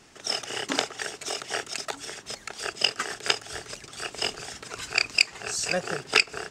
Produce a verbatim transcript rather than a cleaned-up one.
Sletten.